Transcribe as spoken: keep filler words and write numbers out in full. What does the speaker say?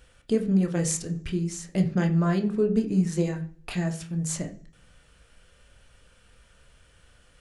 Give me rest and peace, and my mind will be easier, Catherine said.